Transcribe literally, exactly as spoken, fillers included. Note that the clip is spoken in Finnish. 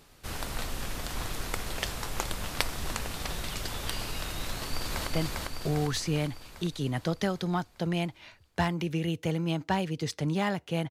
Uusien, ikinä toteutumattomien bändiviritelmien päivitysten jälkeen